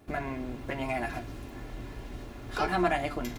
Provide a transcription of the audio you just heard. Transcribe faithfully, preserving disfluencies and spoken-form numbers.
มันเป็นยังไงล่ะครับเขาทำอะไรให้คุณ